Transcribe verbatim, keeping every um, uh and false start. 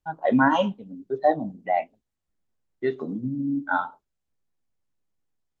nó thoải mái thì mình cứ thế mà mình đàn chứ cũng ờ,